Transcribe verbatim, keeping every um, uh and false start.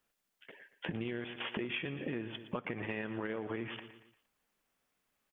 The nearest station is Buckenham Railway.